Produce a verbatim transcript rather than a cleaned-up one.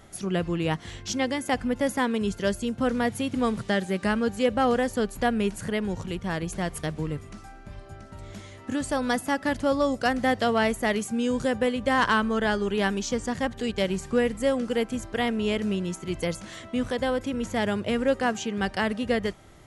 სრულებულია. შინაგან საქმეთა სამინისტროს ინფორმაციით მომხდარზე გამოძიება ორას ოცდამეცხრე მუხლით არის დაწყებული. ბრუსელმა საქართველო უკან დატოვა, ეს არის მიუღებელი და ამორალური. ამის შესახებ ტვიტერის გვერდზე უნგრეთის პრემიერ-მინისტრი წერს. მიუხედავად იმისა, რომ ევროკავშირმა კარგი გადა